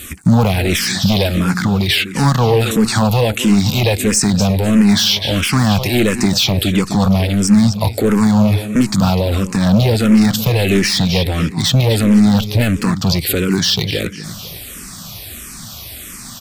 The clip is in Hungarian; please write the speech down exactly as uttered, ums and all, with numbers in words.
morális dilemmákról is. Arról, hogyha valaki életveszélyben van, és a saját életét sem tudja kormányozni, akkor vajon mit vállalhat el? Mi az, amiért felelőssége van, és mi az, amiért nem tartozik felelősséggel?